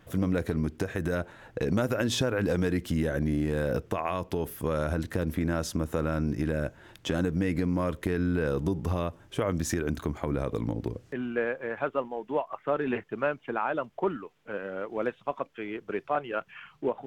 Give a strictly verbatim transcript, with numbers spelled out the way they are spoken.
في المملكة المتحدة. ماذا عن الشارع الأمريكي؟ يعني التعاطف، هل كان في ناس مثلا إلى جانب ميغان ماركل ضدها؟ شو عم بيصير عندكم حول هذا الموضوع؟ هذا الموضوع أثار الاهتمام في العالم كله وليس فقط في بريطانيا،